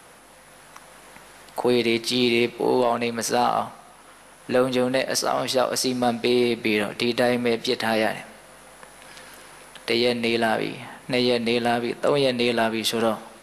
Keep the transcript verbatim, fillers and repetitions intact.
ခွေတွေကြီးတွေပိုးအောင်နေမစားအောင်လုံခြုံတဲ့အဆောင်အရှောက်အစီမံပေးပြီးတော့ဒီတိုင်းပဲပြစ်ထားရတယ်တရက်နေလာပြီနှစ်ရက်နေလာပြီသုံးရက်နေလာပြီဆိုတော့